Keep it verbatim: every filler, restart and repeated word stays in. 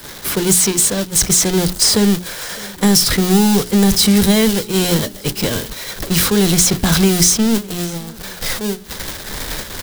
Il faut laisser ça parce que c'est notre seul instrument naturel et, et qu'il faut le laisser parler aussi. Et,